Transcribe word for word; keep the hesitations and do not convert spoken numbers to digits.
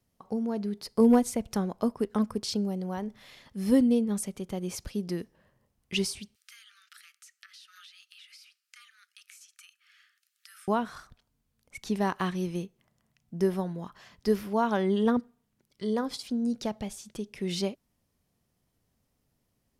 au mois d'août, au mois de septembre, en coaching one-one, venez dans cet état d'esprit de « je suis tellement prête à changer et je suis tellement excitée de voir ce qui va arriver devant moi, de voir l'in- l'infinie capacité que j'ai